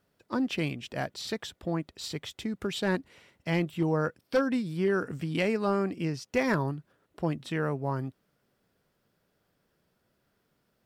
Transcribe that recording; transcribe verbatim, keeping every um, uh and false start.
unchanged at six point six two percent, and your thirty-year V A loan is down zero point zero one.